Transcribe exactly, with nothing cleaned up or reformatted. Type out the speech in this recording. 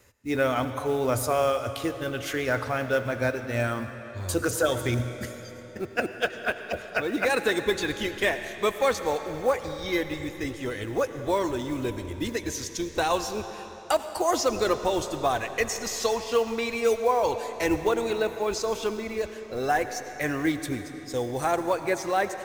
You know, I'm cool. I saw a kitten in a tree. I climbed up and I got it down. Oh. Took a selfie. Well, you got to take a picture of the cute cat. But first of all, what year do you think you're in? What world are you living in? Do you think this is two thousand? Of course I'm going to post about it. It's the social media world. And what do we live for in social media? Likes and retweets. So how do what gets likes?